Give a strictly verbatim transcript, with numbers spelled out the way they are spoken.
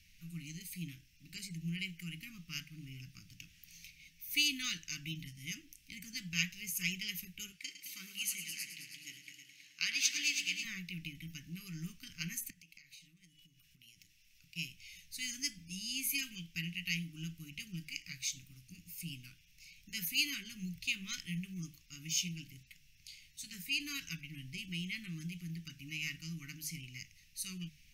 கூடியது phenol. Because இதுக்கு முன்னாடி இருக்க வரைக்கும் நம்ம பார்ட் ஒன் வீடியோவில் பார்த்துட்டோம். ஃபீனால் அப்படின்றது இதுக்கு வந்து பாக்டீரிசைடல் எஃபெக்டும் இருக்குது, ஃபங்கிசைடல் ஆக்டிவிட்டி இருக்குது. அடிஷ்னலி இதுக்கு என்ன ஆக்டிவிட்டி இருக்குன்னு பார்த்தீங்கன்னா ஒரு லோக்கல் அனஸ்தட்டிக் ஆக்ஷனும் இதுக்கு கொடுக்கக்கூடியது. ஓகே, ஸோ இது வந்து ஈஸியாக உங்களுக்கு பெனிட்ரேட் ஆகி உள்ளே போயிட்டு உங்களுக்கு ஆக்ஷன் கொடுக்கும் ஃபீனால். இந்த ஃபீனாலில் முக்கியமாக ரெண்டு மூணு விஷயங்கள் இருக்குது. ஸோ இந்த ஃபீனால் அப்படின்னு வந்து மெயினாக நம்ம வந்து இப்போ வந்து பார்த்திங்கன்னா யாருக்காவது உடம்பு சரியில்லை, ஸோ அவங்களுக்கு